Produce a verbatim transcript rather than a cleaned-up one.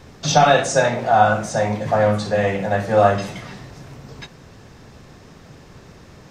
Shoshana sang, uh, sang If I Own Today, and I feel like